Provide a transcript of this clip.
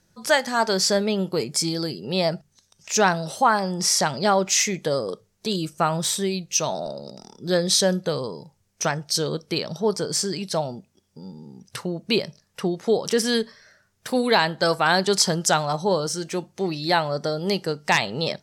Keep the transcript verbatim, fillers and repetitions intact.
在他的生命轨迹里面，转换想要去的地方是一种人生的转折点，或者是一种嗯突变突破，就是突然的反正就成长了，或者是就不一样了的那个概念。